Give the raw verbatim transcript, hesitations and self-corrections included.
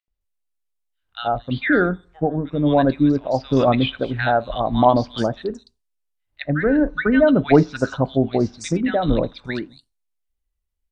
Uh, from here, what we're going to want to do is also uh, make sure that we have uh, mono selected. And bring, bring down the voice of a couple voices, maybe down to like three.